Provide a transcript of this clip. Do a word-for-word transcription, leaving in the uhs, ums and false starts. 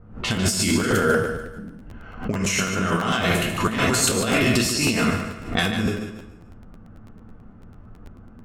Tennessee River. When Sherman arrived, Grant was delighted to see him, and the